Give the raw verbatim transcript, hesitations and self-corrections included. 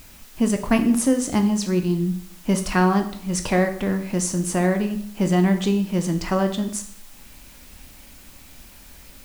His acquaintances and his reading, his talent, his character, his sincerity, his energy, his intelligence.